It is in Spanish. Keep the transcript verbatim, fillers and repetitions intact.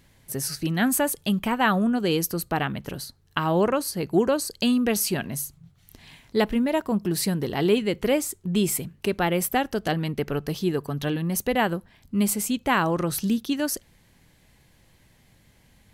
de sus finanzas en cada uno de estos parámetros: ahorros, seguros e inversiones. La primera conclusión de la ley de tres dice que para estar totalmente protegido contra lo inesperado, necesita ahorros líquidos